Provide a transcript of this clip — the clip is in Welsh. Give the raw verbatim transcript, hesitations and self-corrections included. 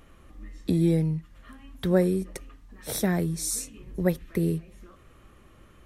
un. Dweud llais wedi